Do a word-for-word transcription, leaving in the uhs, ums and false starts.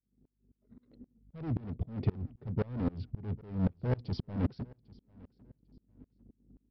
Had he been appointed, Cabanas would have been the first Hispanic senator.